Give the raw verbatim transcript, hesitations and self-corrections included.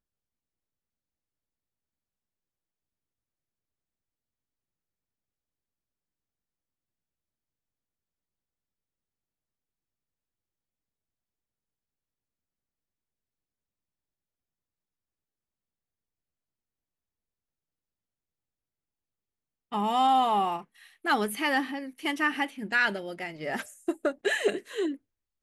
哦，那我猜的还偏差还挺大的，我感觉。